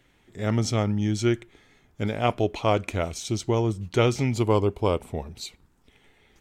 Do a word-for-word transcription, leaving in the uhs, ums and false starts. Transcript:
Amazon Music, and Apple Podcasts, as well as dozens of other platforms.